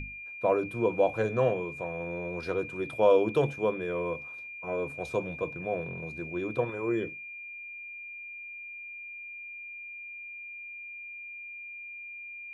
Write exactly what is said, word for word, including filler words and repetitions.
Par le tout, bon après non, enfin on gérait tous les trois autant, tu vois, mais euh, euh, François, mon pape et moi, on, on se débrouillait autant, mais oui.